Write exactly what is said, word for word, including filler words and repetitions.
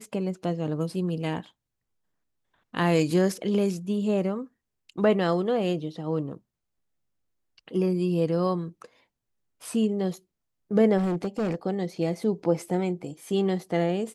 que les pasó algo similar. A ellos les dijeron, bueno, a uno de ellos, a uno, les dijeron, si nos, bueno, gente que él conocía supuestamente, si nos traes